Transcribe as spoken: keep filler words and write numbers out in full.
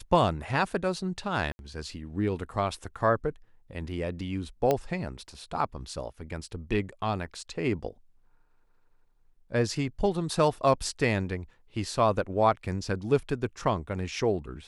spun half a dozen times as he reeled across the carpet, and he had to use both hands to stop himself against a big onyx table. As he pulled himself up standing, he saw that Watkins had lifted the trunk on his shoulders